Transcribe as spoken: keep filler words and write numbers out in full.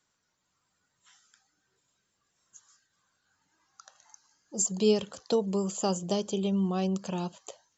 сбер кто был создателем майнкрафт